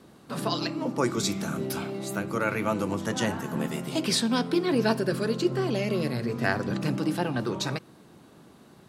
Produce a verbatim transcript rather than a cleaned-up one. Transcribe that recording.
Folle. Non poi così tanto. Sta ancora arrivando molta gente, come vedi. È che sono appena arrivata da fuori città e l'aereo era in ritardo. Il tempo di fare una doccia.